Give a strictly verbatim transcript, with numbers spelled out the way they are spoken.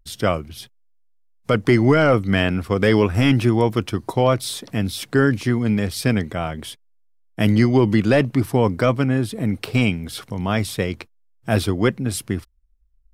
stubs. But beware of men, for they will hand you over to courts and scourge you in their synagogues, and you will be led before governors and kings for my sake as a witness before